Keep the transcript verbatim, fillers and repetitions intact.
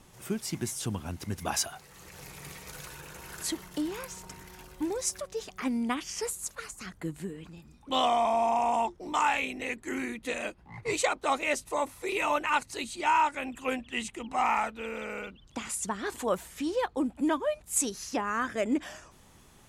füllt sie bis zum Rand mit Wasser. Zuerst musst du dich an nasses Wasser gewöhnen. Oh, meine Güte! Ich habe doch erst vor vierundachtzig Jahren gründlich gebadet. Das war vor vierundneunzig Jahren.